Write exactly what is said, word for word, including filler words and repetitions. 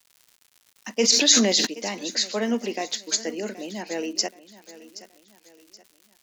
Aquests presoners britànics foren obligats posteriorment a realitzar